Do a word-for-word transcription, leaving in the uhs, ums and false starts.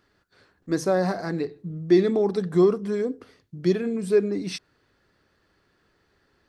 Mesela ha- hani benim orada gördüğüm birinin üzerine iş